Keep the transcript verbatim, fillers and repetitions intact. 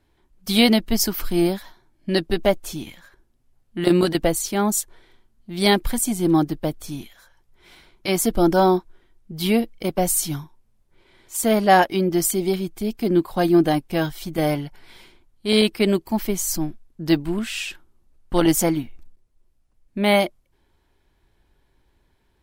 Dieu ne peut souffrir, ne peut pâtir. Le mot de patience vient précisément de pâtir. Et cependant, Dieu est patient. C'est là une de ces vérités que nous croyons d'un cœur fidèle et que nous confessons de bouche pour le salut. Mais